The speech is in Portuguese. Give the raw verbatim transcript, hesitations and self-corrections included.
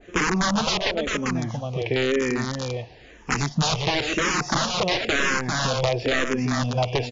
Teve uma maneira também, porque a gente não faz filme só que é baseado em, na pessoa.